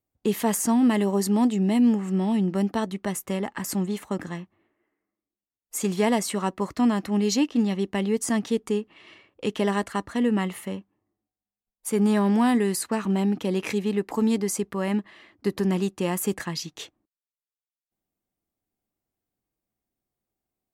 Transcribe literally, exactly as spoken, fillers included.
effaçant malheureusement du même mouvement une bonne part du pastel à son vif regret. Sylvia l'assura pourtant d'un ton léger qu'il n'y avait pas lieu de s'inquiéter et qu'elle rattraperait le mal fait. C'est néanmoins le soir même qu'elle écrivit le premier de ses poèmes de tonalité assez tragique.